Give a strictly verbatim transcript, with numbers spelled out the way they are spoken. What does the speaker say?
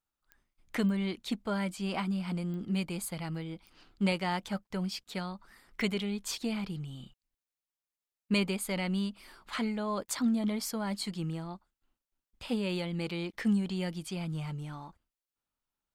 금을 기뻐하지 아니하는 메대 사람을 내가 격동시켜 그들을 치게 하리니 메대 사람이 활로 청년을 쏘아 죽이며 태의 열매를 긍휼히 여기지 아니하며